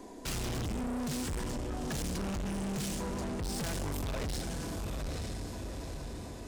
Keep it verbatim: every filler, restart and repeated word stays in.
Sacrifice.